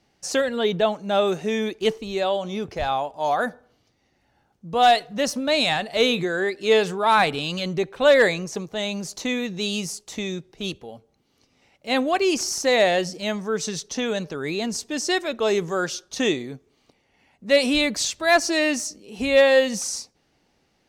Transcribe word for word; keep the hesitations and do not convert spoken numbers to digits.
Certainly don't know who Ithiel and Ucal are, but this man, Agur, is writing and declaring some things to these two people. And what he says in verses two and three, and specifically verse two, that he expresses his